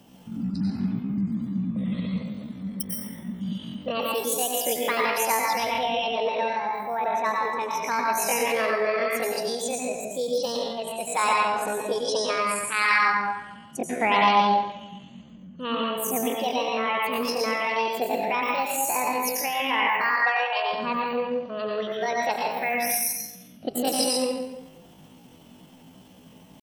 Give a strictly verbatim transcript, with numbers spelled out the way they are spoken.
Matthew six, we find ourselves right here in the middle of what is oftentimes called the Sermon on the Mount, and Jesus is teaching his disciples and teaching us how to pray. And so we've given our attention already to the preface of his prayer, our Father in heaven, and we've looked at the first petition